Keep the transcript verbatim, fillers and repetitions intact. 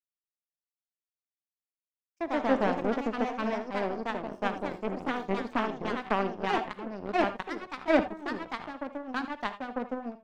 这个这个尤其是他们还有一种叫做不是像不是像油条一样，他们油条打他也不是帮他打掉过之后，帮他打掉过之后